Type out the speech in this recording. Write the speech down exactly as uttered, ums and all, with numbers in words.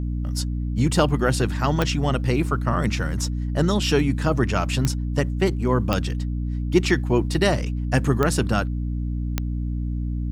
You tell Progressive how much you want to pay for car insurance, and they'll show you coverage options that fit your budget. Get your quote today at progressive dot com.